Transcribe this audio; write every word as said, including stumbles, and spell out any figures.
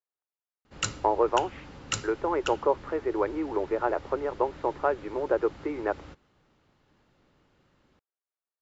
En revanche, le temps est encore très éloigné où l'on verra la première banque centrale du monde adopter une approche